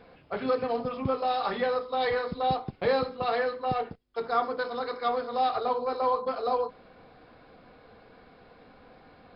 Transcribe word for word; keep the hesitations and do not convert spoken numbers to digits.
أشهد أن محمد رسول الله حي على الصلاة حي على الصلاة حي على الصلاة حي على الصلاة قد قامت الصلاة قد قامت الصلاة الله أكبر الله أكبر الله أكبر